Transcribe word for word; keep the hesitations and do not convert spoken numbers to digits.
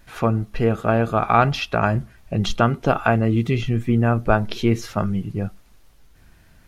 Von Pereira-Arnstein entstammte einer jüdischen Wiener Bankiersfamilie.